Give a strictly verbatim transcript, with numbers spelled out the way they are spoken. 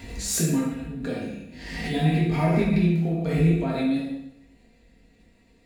सिमट गई, यानी कि भारतीय टीम को पहली पारी में